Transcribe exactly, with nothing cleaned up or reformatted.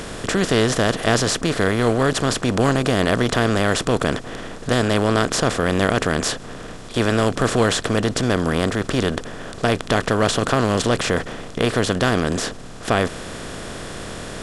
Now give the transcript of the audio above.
The truth is that, as a speaker, your words must be born again every time they are spoken. Then they will not suffer in their utterance. Even though perforce committed to memory and repeated, like Doctor Russell Conwell's lecture, Acres of Diamonds, five